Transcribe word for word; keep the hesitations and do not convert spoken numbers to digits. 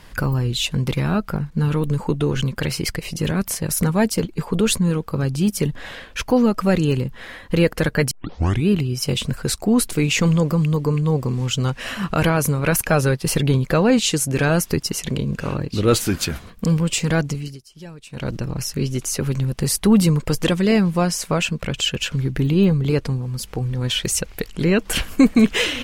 Николаевич Андриака, народный художник Российской Федерации, основатель и художественный руководитель школы акварели, ректор Академии акварели и изящных искусств, и еще много-много-много можно разного рассказывать о Сергее Николаевиче. Здравствуйте, Сергей Николаевич. Здравствуйте. Мы очень рады видеть, я очень рада вас видеть сегодня в этой студии. Мы поздравляем вас с вашим прошедшим юбилеем. Летом вам исполнилось шестьдесят пять лет.